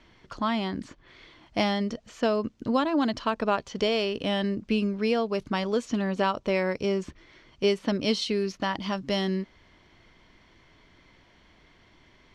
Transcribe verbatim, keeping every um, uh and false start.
clients. And so what I want to talk about today, and being real with my listeners out there, is is some issues that have been